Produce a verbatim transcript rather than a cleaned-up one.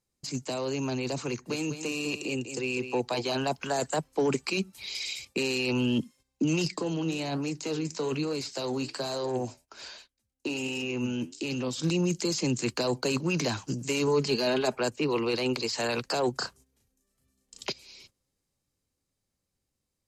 visitado de manera frecuente entre Popayán, La Plata, porque eh, mi comunidad, mi territorio está ubicado eh, en los límites entre Cauca y Huila. Debo llegar a La Plata y volver a ingresar al Cauca.